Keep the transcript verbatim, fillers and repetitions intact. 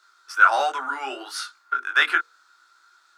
is that all the rules, they could